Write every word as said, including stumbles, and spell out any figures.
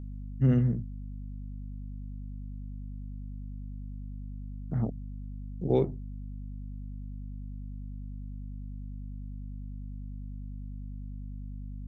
हम्म हम्म, हाँ वो।